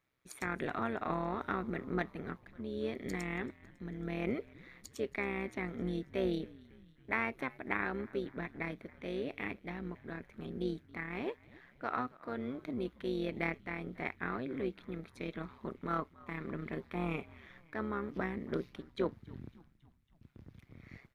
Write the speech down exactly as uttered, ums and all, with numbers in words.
sao lỡ lỡ ao mật mật đừng ngọc nia nám mình mến chia ca chẳng nghỉ tì đa chấp đam bị bạt đài thực tế ai đa một đợt ngày đi tái có con thân kỳ đa tài tại áo lùi nhầm chơi rồi hột một tạm đầm rời cả có mong ban đôi kịch chụp